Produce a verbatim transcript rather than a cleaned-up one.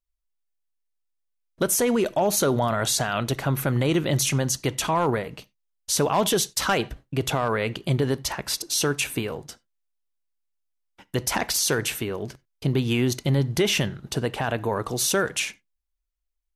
Let's say we also want our sound to come from Native Instruments Guitar Rig. So I'll just type Guitar Rig into the text search field. The text search field can be used in addition to the categorical search.